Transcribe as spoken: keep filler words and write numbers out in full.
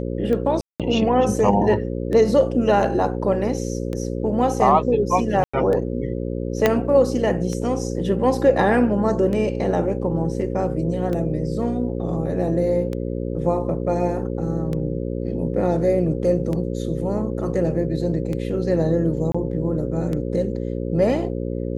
Je pense que pour moi, c'est les, les autres la, la connaissent. Pour moi, c'est ah, un peu aussi la, ouais, c'est un peu aussi la distance. Je pense qu'à un moment donné, elle avait commencé par venir à la maison. Euh, elle allait voir papa. Euh, mon père avait un hôtel, donc souvent, quand elle avait besoin de quelque chose, elle allait le voir au bureau là-bas à l'hôtel. Mais